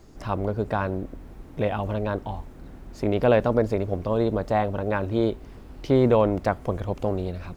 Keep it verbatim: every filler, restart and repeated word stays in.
ทำก็คือการเลย์เอาท์พนักงานออกสิ่งนี้ก็เลยต้องเป็นสิ่งที่ผมต้องรีบมาแจ้งพนักงานที่ที่โดนจากผลกระทบตรงนี้นะครับ